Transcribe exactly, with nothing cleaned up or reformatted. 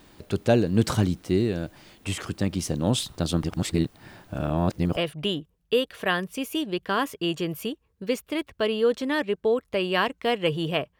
Totale neutralité euh, du scrutin qui s'annonce dans un tir मुश्किल F D एक फ्रांसीसी विकास agency विस्तृत परियोजना रिपोर्ट तैयार कर रही है।